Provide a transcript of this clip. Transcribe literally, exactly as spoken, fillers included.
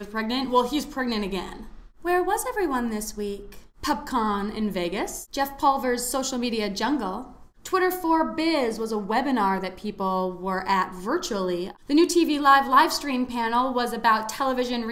pregnant? Well, he's pregnant again. Where was everyone this week? PubCon in Vegas, Jeff Pulver's social media jungle. Twitter for Biz was a webinar that people were at virtually. The New T V Live live stream panel was about television